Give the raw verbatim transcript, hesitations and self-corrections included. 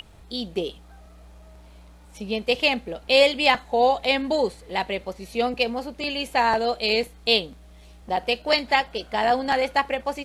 y de. Siguiente ejemplo. Él viajó en bus. La preposición que hemos utilizado es en. Date cuenta que cada una de estas preposiciones